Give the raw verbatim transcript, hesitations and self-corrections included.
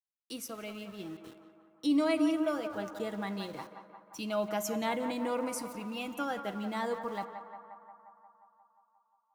y sobrevivir. Y no herirlo de cualquier manera, sino ocasionar un enorme sufrimiento determinado por la